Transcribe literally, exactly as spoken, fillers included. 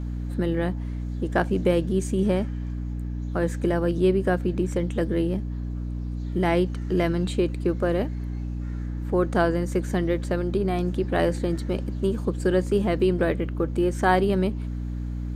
मिल रहा है। ये काफ़ी बैगी सी है और इसके अलावा ये भी काफ़ी डिसेंट लग रही है, लाइट लेमन शेड के ऊपर है। Four thousand six hundred seventy nine की प्राइस रेंज में इतनी खूबसूरत सी हैवी एम्ब्रॉयडर्ड कुर्ती है। सारी हमें